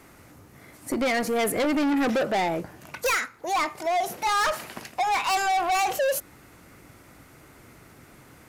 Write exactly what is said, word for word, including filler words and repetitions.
Sit down. She has everything in her book bag. Yeah, we have play stuff and, and we're ready to